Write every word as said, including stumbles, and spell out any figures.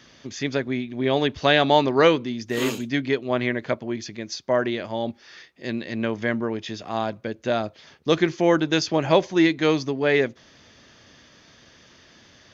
It seems like we, we only play them on the road these days. We do get one here in a couple weeks against Sparty at home in, in November, which is odd. But uh, looking forward to this one. Hopefully it goes the way of